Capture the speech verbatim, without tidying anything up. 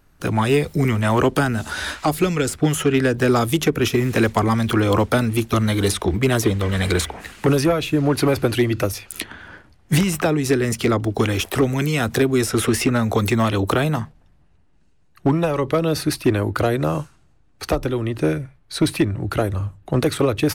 mai e Uniunea Europeană. Aflăm răspunsurile de la vicepreședintele Parlamentului European, Victor Negrescu. Bine ați venit, domnule Negrescu. Bună ziua și mulțumesc pentru invitație. Vizita lui Zelenski la București. România trebuie să susțină în continuare Ucraina? Uniunea Europeană susține Ucraina, Statele Unite susțin Ucraina. Contextul acesta